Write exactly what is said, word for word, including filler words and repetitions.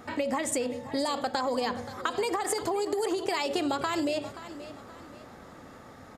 अपने घर से लापता हो गया। अपने घर से थोड़ी दूर ही किराए के मकान में